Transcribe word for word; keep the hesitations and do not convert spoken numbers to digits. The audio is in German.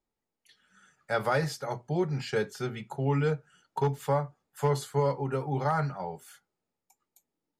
Er weist auch Bodenschätze wie Kohle, Kupfer, Phosphor oder Uran auf.